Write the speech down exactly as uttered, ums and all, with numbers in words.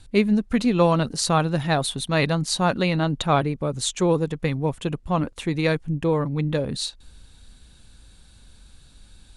Even the pretty lawn at the side of the house was made unsightly and untidy by the straw that had been wafted upon it through the open door and windows.